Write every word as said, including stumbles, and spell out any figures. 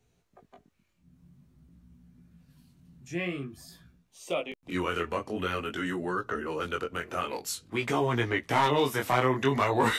James. So, dude. You either buckle down and do your work, or you'll end up at McDonald's. We going to McDonald's if I don't do my work.